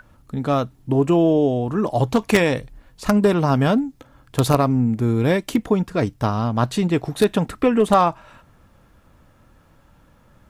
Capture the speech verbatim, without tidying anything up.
그러니까 노조를 어떻게 상대를 하면 저 사람들의 키포인트가 있다. 마치 이제 국세청 특별조사